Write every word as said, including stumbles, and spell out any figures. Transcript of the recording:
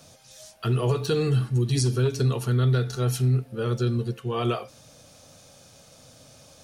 An Orten, wo diese Welten aufeinandertreffen, werden Rituale